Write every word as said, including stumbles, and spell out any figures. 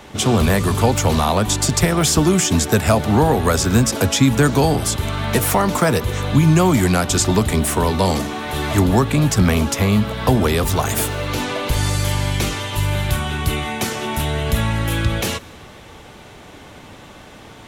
and agricultural knowledge to tailor solutions that help rural residents achieve their goals. At Farm Credit, we know you're not just looking for a loan. You're working to maintain a way of life.